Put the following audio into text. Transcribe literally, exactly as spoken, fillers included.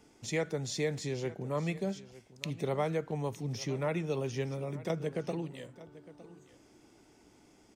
Llicenciat en Ciències Econòmiques i treballa com a funcionari de la Generalitat de Catalunya.